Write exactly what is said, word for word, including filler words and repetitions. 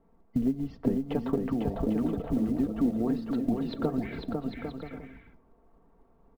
Il existait quatre tours, quatre tours, mais les deux tours ouest ont disparu.